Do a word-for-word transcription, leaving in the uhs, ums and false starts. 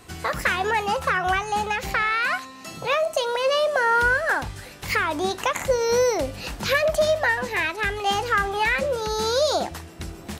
เขาขายหมดในสองวันเลยนะคะเรื่องจริงไม่ได้โม้ข่าวดีก็คือท่านที่มองหาทำเลทองย่านนี้